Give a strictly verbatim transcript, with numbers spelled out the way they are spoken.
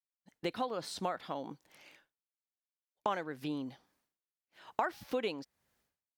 they call it a smart home, on a ravine. Our footings